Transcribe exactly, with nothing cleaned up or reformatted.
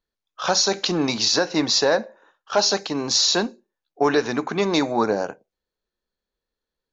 Xas akken negza timsal, xas akken nessen ula d nekkni i wurar.